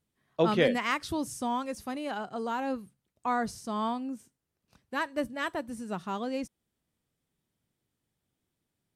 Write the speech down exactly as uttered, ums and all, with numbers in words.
Okay. Um, and the actual song, it's funny. A, a lot of our songs, not this, not that this is a holiday